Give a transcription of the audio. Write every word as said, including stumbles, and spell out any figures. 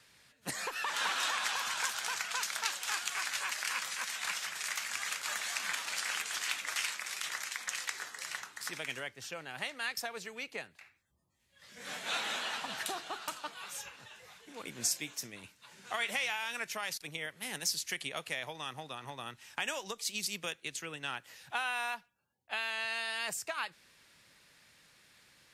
See if I can direct the show now. Hey, Max, how was your weekend? He won't even speak to me. All right, hey, I'm going to try something here. Man, this is tricky. Okay, hold on, hold on, hold on. I know it looks easy, but it's really not. Uh, uh, Scott.